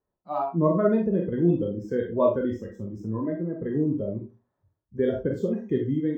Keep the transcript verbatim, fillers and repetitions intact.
Uh, normalmente me preguntan, dice Walter Isaacson, dice, normalmente me preguntan de las personas que viven